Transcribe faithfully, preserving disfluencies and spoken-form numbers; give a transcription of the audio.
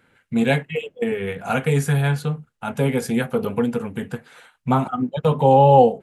Mira que eh, ahora que dices eso, antes de que sigas, perdón por interrumpirte, man, a mí me tocó